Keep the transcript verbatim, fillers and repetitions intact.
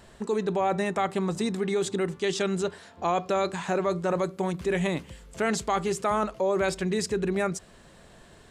को भी दबा दें ताकि मज़ीद वीडियोस की नोटिफिकेशंस आप तक हर वक्त दर वक्त पहुँचती रहें। फ्रेंड्स, पाकिस्तान और वेस्ट इंडीज़ के दरमियान